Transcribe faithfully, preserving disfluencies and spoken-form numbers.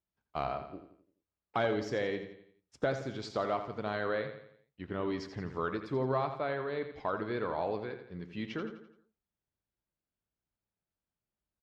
Uh, I always say it's best to just start off with an I R A. You can always convert it to a Roth I R A, part of it or all of it in the future.